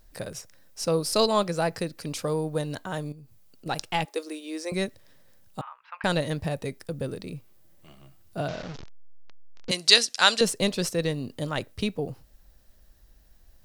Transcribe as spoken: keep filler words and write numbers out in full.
Cause so, so long as I could control when I'm like actively using it, um, some kind of empathic ability. Mm-hmm. Uh, and just, I'm just interested in, in like people.